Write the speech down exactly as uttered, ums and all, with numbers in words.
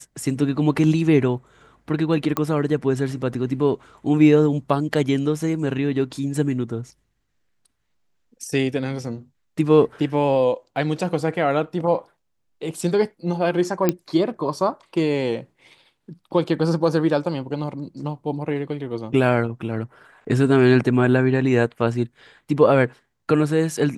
Siento que como que liberó, porque cualquier cosa ahora ya puede ser simpático, tipo un video de un pan cayéndose, me río yo quince minutos. Sí, tenés razón. Tipo, Tipo, hay muchas cosas que ahora, tipo, eh, siento que nos da risa cualquier cosa, que cualquier cosa se puede hacer viral también, porque nos, nos podemos reír de cualquier cosa. claro, claro. Eso también el tema de la viralidad fácil. Tipo, a ver, ¿conoces el,